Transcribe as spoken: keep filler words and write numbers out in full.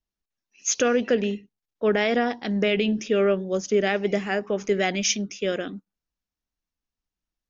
Historically, Kodaira embedding theorem was derived with the help of the vanishing theorem.